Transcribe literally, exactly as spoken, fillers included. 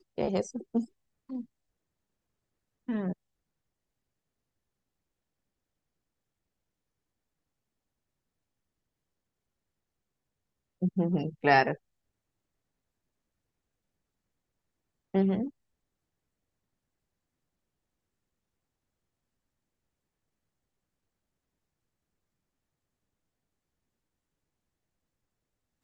¿Qué es eso? Mm, ujú, claro. Ujú.